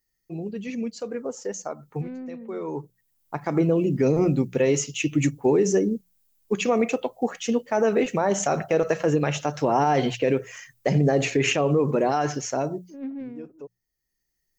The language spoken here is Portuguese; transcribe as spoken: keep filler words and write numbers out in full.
o mundo diz muito sobre você, sabe? Por muito hum. tempo eu acabei não ligando pra esse tipo de coisa e ultimamente eu tô curtindo cada vez mais, sabe? Quero até fazer mais tatuagens, quero terminar de fechar o meu braço, sabe? Uhum. E eu tô